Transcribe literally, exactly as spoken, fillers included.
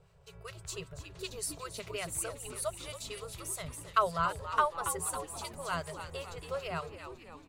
de Curitiba, que discute a criação e os objetivos do Censo. Ao lado, há uma seção intitulada Editorial.